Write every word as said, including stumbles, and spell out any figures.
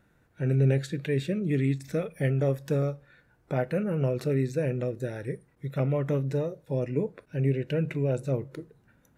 and in the next iteration you reach the end of the pattern and also reach the end of the array. You come out of the for loop and you return true as the output.